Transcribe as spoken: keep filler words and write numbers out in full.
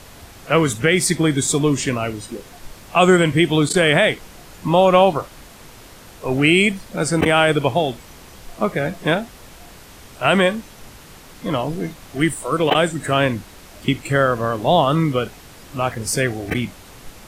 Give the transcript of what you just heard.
That was basically the solution I was given. Other than people who say, hey, mow it over. A weed? That's in the eye of the beholder. Okay, yeah. I'm in. You know, we, we fertilize, we try and keep care of our lawn, but I'm not going to say we're weed